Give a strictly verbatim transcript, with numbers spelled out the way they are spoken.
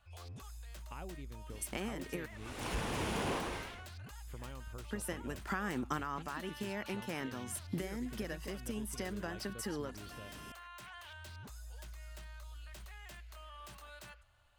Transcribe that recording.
I would even go and for my own personal percent with Prime on all body care and candles. Then get a fifteen stem bunch of tulips.